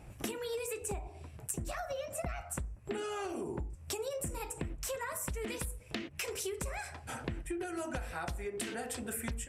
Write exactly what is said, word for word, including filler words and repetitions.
Can we use it to, to kill the internet? No! Can the internet kill us through this computer? Do you no longer have the internet in the future?